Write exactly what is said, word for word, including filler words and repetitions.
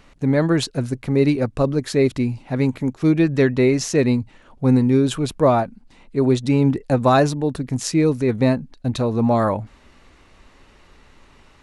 The members of the Committee of Public Safety, having concluded their day's sitting when the news was brought, it was deemed advisable to conceal the event until the morrow.